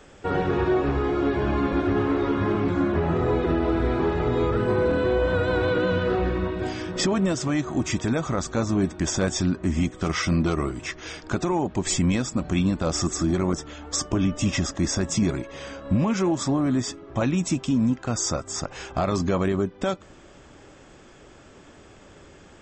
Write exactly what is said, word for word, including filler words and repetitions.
Сегодня о своих учителях рассказывает писатель Виктор Шендерович, которого повсеместно принято ассоциировать с политической сатирой. Мы же условились политики не касаться, а разговаривать так,